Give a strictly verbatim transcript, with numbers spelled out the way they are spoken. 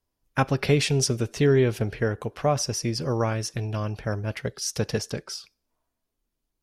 Applications of the theory of empirical processes arise in nonparametric statistics.